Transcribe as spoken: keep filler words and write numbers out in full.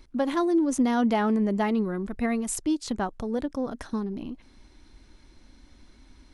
But Helen was now down in the dining room preparing a speech about political economy.